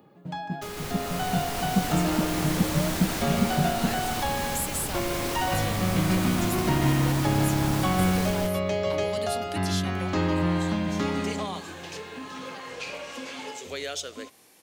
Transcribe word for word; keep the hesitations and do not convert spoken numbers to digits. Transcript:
Voyage avec